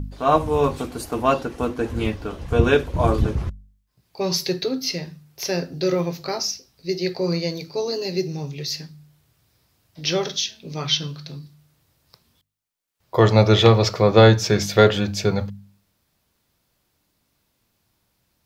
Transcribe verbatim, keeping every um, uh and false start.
Право протестувати проти гніту. Пилип Орлик. Конституція – це дороговказ, від якого я ніколи не відмовлюся. Джордж Вашингтон. Кожна держава складається і стверджується не